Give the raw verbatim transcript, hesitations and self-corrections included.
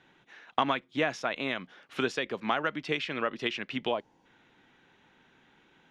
I'm like, yes, I am, for the sake of my reputation, the reputation of people I